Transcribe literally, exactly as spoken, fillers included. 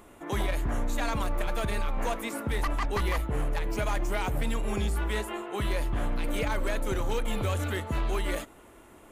Oh yeah, shout out my daughter, then I got this space. Oh yeah, that driver drive, I finish on his space. Oh yeah, I get I read to the whole industry. Oh yeah.